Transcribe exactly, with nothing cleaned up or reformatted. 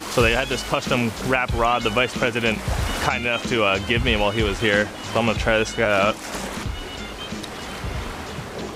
So they had this custom wrap rod the vice president kind enough to uh, give me while he was here. So I'm gonna try this guy out.